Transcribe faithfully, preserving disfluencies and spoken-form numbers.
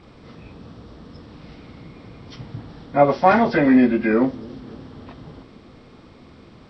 Now the final thing we need to do